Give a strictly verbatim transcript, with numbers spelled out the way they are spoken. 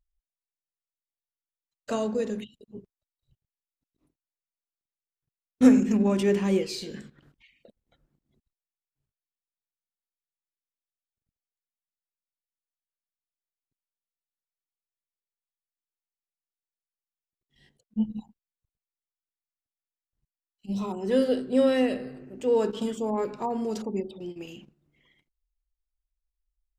高贵的皮肤，我觉得他也是。挺好的，就是因为就我听说奥木特别聪明。